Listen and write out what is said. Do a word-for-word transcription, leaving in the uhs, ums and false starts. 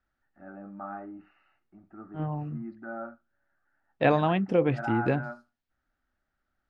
Ela é mais Não. introvertida, Ela ela é não é mais introvertida. moderada.